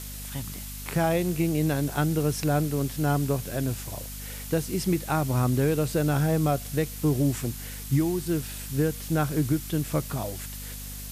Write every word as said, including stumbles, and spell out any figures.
Fremde. Kain ging in ein anderes Land und nahm dort eine Frau. Das ist mit Abraham, der wird aus seiner Heimat wegberufen. Josef wird nach Ägypten verkauft.